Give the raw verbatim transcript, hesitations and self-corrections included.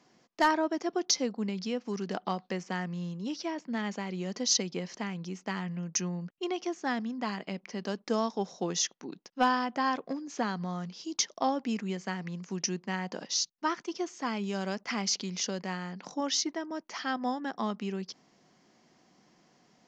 در رابطه با چگونگی ورود آب به زمین، یکی از نظریات شگفت‌انگیز در نجوم اینه که زمین در ابتدا داغ و خشک بود و در اون زمان هیچ آبی روی زمین وجود نداشت. وقتی که سیارات تشکیل شدن، خورشید ما تمام آبی رو